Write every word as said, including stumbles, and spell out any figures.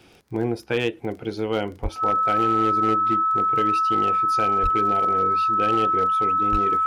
Мы настоятельно призываем посла Танина незамедлительно провести неофициальное пленарное заседание для обсуждения реформ.